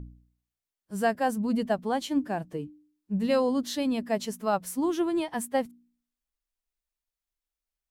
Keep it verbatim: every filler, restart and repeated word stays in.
Заказ будет оплачен картой. Для улучшения качества обслуживания оставьте